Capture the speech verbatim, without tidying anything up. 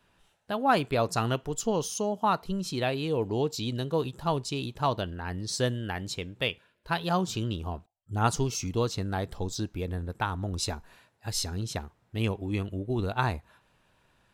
但外表长得不错，说话听起来也有逻辑，能够一套接一套的男生男前辈，他邀请你、哦、拿出许多钱来投资别人的大梦想，要想一想，没有无缘无故的爱。